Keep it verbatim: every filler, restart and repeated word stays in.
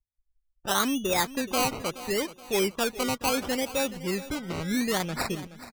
কাৰণ বেয়াকৈ কৰা স্বত্বেও পৰিকল্পনাকাৰীজনে তেওঁৰ ভুলটো মানি লোৱা নাছিল।